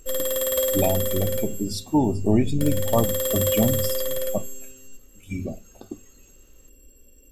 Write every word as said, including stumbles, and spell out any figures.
Land selected for the school was originally part of Johnston Park, Geelong.